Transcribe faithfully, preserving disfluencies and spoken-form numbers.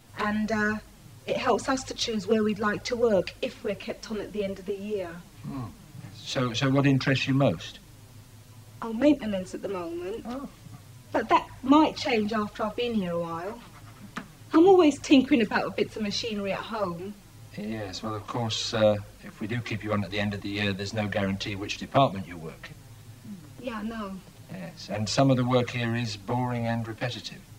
and uh, it helps us to choose where we'd like to work if we're kept on at the end of the year. Oh. So, so what interests you most? Oh, maintenance at the moment. Oh. But that might change after I've been here a while. I'm always tinkering about with bits of machinery at home. Yes, well, of course, uh, if we do keep you on at the end of the year, there's no guarantee which department you work in. Yeah, no. Yes, and some of the work here is boring and repetitive.